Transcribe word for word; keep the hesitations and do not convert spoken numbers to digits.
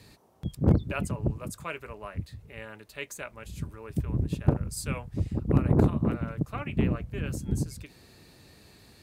that's a that's quite a bit of light, and it takes that much to really fill in the shadows. So on a, on a cloudy day like this, and this is getting